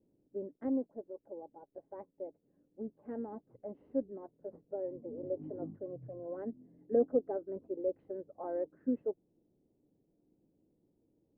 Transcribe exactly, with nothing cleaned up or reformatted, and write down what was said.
been unequivocal about the fact that we cannot and should not postpone the election of twenty twenty-one. Local government elections are a crucial